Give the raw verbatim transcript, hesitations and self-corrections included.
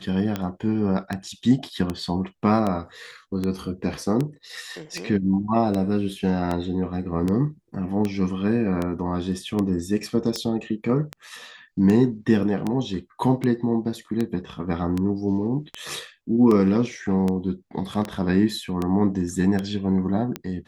carrière un peu euh, atypique qui ressemble pas aux autres personnes. Parce que Mhm. moi, à la base, je suis un ingénieur agronome. Avant, j'œuvrais euh, dans la gestion des exploitations agricoles. Mais dernièrement, j'ai complètement basculé vers, vers un nouveau monde où euh, là, je suis en, de- en train de travailler sur le monde des énergies renouvelables et